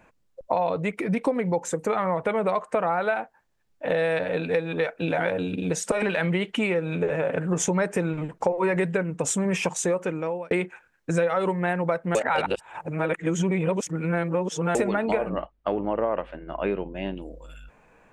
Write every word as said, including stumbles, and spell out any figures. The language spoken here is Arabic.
اه دي دي كوميك بوكس بتبقى معتمده اكتر على آه، ال- ال- ال- الستايل الامريكي، ال- الرسومات القويه جدا، تصميم الشخصيات اللي هو ايه، زي ايرون مان وباتمان على ده الملك الزوري. بص بص- أول المانجا. مرة أول مرة أعرف إن أيرون مان و...